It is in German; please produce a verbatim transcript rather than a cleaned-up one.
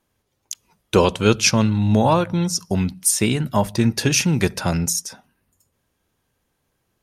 Dort wird schon morgens um zehn auf den Tischen getanzt.